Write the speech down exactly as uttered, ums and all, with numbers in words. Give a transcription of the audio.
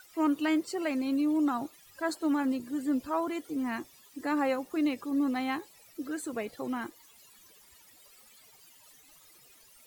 Frontline सोलायनायनि उनाव कास्टमारनि गोजोनथाव रेटिंआ गाहायाव फैनायखौ नुनाया गोसो बायथावना।